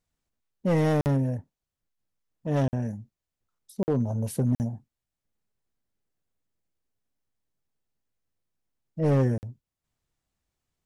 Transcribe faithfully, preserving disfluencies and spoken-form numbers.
ええ、ええ、そうなんですね。ええ、